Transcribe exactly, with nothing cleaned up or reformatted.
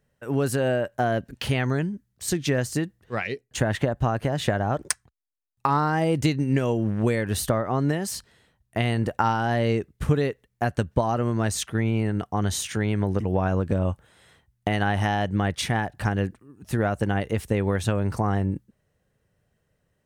was a, a Cameron suggested. Right. Trash Cat Podcast, shout out. I didn't know where to start on this, and I put it at the bottom of my screen on a stream a little while ago, and I had my chat kind of throughout the night, if they were so inclined,